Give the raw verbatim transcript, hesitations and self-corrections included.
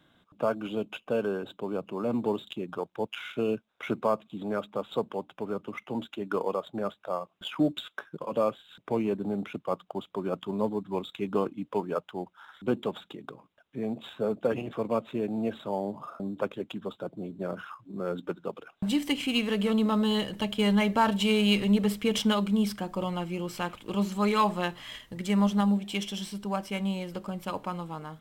także cztery z powiatu lęborskiego, po trzy przypadki z miasta Sopot, powiatu sztumskiego oraz miasta Słupsk oraz po jednym przypadku z powiatu nowodworskiego i powiatu bytowskiego. Więc te informacje nie są, tak jak i w ostatnich dniach, zbyt dobre. Gdzie w tej chwili w regionie mamy takie najbardziej niebezpieczne ogniska koronawirusa, rozwojowe, gdzie można mówić jeszcze, że sytuacja nie jest do końca opanowana?